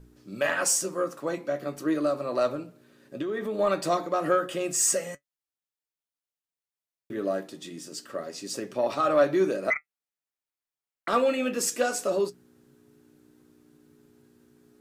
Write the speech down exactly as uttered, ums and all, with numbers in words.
Massive earthquake back on three eleven eleven. And do we even want to talk about Hurricane Sandy? Give your life to Jesus Christ. You say, Paul, how do I do that? I won't even discuss the whole